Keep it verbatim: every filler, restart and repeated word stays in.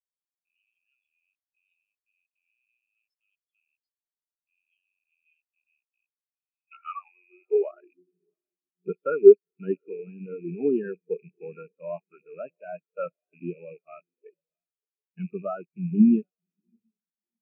Hawaii. The service makes Orlando the only airport in Florida to offer direct access to the Aloha State and provides convenient